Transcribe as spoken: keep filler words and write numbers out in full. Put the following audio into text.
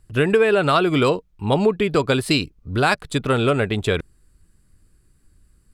రెండువేల నాలుగులో మమ్ముట్టితో కలిసి బ్లాక్ చిత్రంలో నటించారు.